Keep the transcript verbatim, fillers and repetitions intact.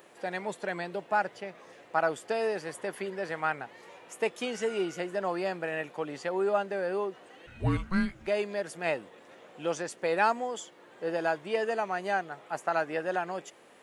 Tenemos tremendo parche para ustedes este fin de semana. Este quince y dieciséis de noviembre en el Coliseo Iván de Bedú, vuelve Gamers Med. Los esperamos desde las diez de la mañana hasta las diez de la noche.